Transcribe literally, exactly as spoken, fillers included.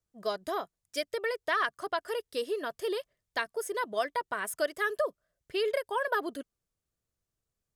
ଗଧ, ଯେତେବେଳେ ତା' ଆଖପାଖରେ କେହି ନଥିଲେ, ତାକୁ ସିନା ବଲ୍‌ଟା ପାସ୍ କରିଥାନ୍ତୁ । ଫିଲ୍ଡରେ କ'ଣ ଭାବୁଥିଲୁ?